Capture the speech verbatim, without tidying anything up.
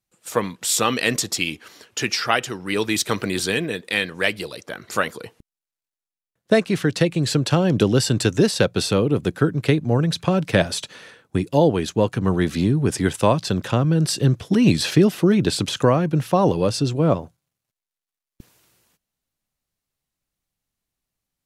from some entity to try to reel these companies in and, and regulate them, frankly. Thank you for taking some time to listen to this episode of the Kurt and Kate Mornings podcast. We always welcome a review with your thoughts and comments, and please feel free to subscribe and follow us as well.